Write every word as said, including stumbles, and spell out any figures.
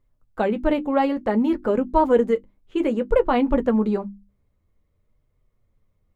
கழிப்பறை குழாயில் தண்ணீர் கருப்பா வருது. இதை எப்படி பயன்படுத்த முடியும்?